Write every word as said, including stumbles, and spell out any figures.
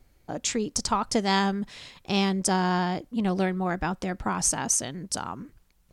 a treat to talk to them and, uh, you know, learn more about their process and, um,